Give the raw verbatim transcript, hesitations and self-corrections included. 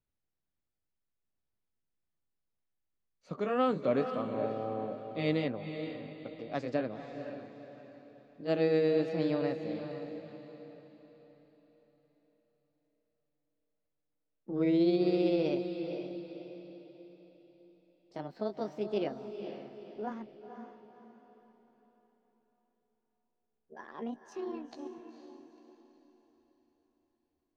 桜ラウンジとあれですか、あのー、エーエヌエー の、だっけあ、違う、ジャル の。ジャル 専用のやつね。ういー。じゃあもう相当空いてるよな。うわ。うわー、めっちゃいいやんけ。